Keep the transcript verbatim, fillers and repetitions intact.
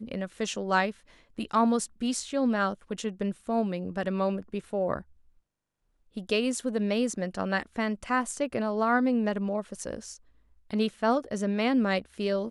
in official life the almost bestial mouth which had been foaming but a moment before. He gazed with amazement on that fantastic and alarming metamorphosis, and he felt as a man might feel